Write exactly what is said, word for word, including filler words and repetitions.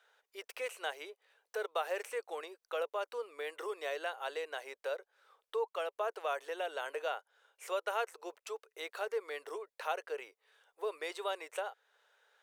इतकेच नाही, तर बाहेरचे कोणी कळपातून मेंढरू न्यायला आले नाही तर, तो कळपात वाढलेला लांडगा स्वतःच गुपचूप एखादे मेंढरू ठार करी व मेजवानीचा